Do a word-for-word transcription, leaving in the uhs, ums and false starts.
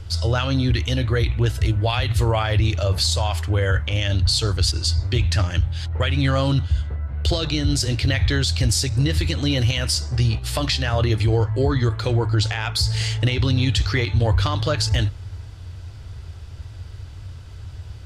allowing you to integrate with a wide variety of software and services, big time. Writing your own plugins and connectors can significantly enhance the functionality of your or your coworkers' apps, enabling you to create more complex and